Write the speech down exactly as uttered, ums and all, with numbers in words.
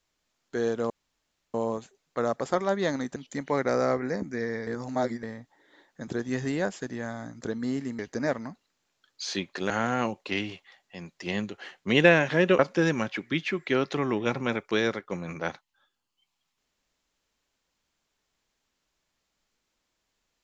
pero para pasarla bien y tener un tiempo agradable de dos mag de entre diez días sería entre mil y mil tener, ¿no? Sí, claro, ok, entiendo. Mira, Jairo, aparte de Machu Picchu, ¿qué otro lugar me re- puede recomendar?